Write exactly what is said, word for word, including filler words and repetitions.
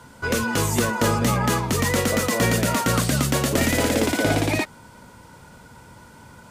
Ladies and gentlemen, performance Bangsa Elka.